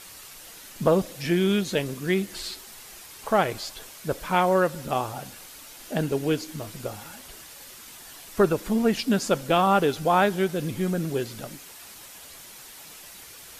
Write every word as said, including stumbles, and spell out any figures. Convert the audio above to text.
Both Jews and Greeks, Christ, the power of God and the wisdom of God. For the foolishness of God is wiser than human wisdom.